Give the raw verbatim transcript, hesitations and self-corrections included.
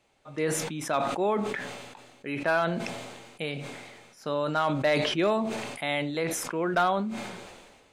this piece of code, return a. So now back here and let's scroll down.